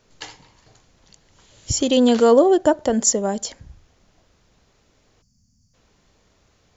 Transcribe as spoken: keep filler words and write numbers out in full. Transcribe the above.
сиреноголовый как танцевать